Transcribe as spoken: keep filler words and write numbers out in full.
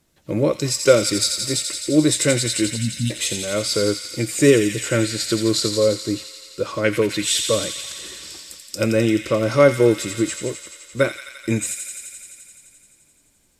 And what this does is, this all this transistor is one connection now, so in theory the transistor will survive the, the high voltage spike. And then you apply high voltage, which what that in